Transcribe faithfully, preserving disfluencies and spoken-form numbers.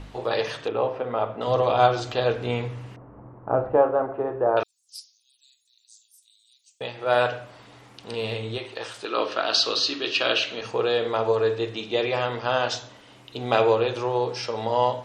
و اختلاف مبنا رو عرض کردیم. عرض کردم که در محور یک اختلاف اساسی به چشم میخوره، موارد دیگری هم هست. این موارد رو شما